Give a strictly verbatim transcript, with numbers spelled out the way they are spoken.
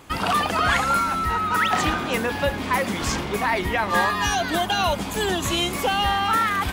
今年的分开旅行不太一样哦。我有拖到自行车。哇，